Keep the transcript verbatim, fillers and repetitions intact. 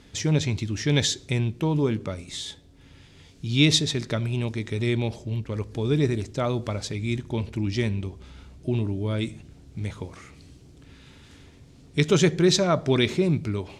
e instituciones en todo el país. Y ese es el camino que queremos junto a los poderes del Estado para seguir construyendo un Uruguay mejor. Esto se expresa, por ejemplo,